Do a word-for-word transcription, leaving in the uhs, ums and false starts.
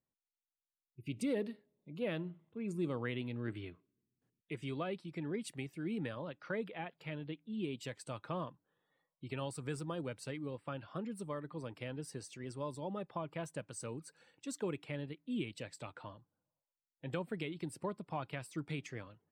If you did, again, please leave a rating and review. If you like, you can reach me through email at craig at canada e h x dot com. You can also visit my website where you'll find hundreds of articles on Canada's history as well as all my podcast episodes. Just go to canada e h x dot com. And don't forget, you can support the podcast through Patreon.